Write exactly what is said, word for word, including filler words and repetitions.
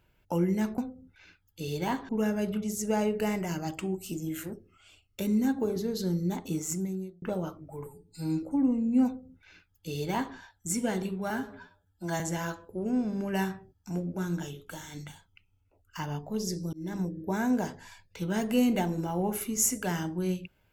olunaku era lw'abajulizi ba Uganda abatuukirivu, ennaku ezo zonna ezimenyeddwa waggulu nkulu nnyo era zibalibwa nga za kuwummula mu ggwanga Uganda. Abakozi bonna mu ggwanga tebagenda mu mawoofiisi gaabwe.